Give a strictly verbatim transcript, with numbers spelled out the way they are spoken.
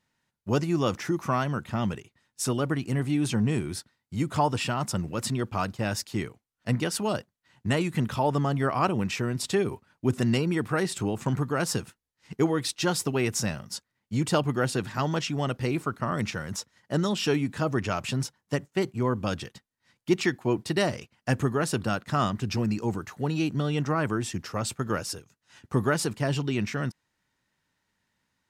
Whether you love true crime or comedy, celebrity interviews or news, you call the shots on what's in your podcast queue. And guess what? Now you can call them on your auto insurance too with the Name Your Price tool from Progressive. It works just the way it sounds. You tell Progressive how much you want to pay for car insurance, and they'll show you coverage options that fit your budget. Get your quote today at Progressive dot com to join the over twenty-eight million drivers who trust Progressive. Progressive Casualty Insurance.